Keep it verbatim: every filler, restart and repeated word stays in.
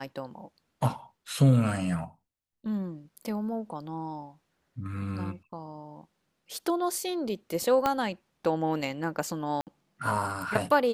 ないと思あ、そうなんや。う。うん、って思うかな。うーなんん。か人の心理ってしょうがないと思うねん。なんかそのああ、はい。やっぱり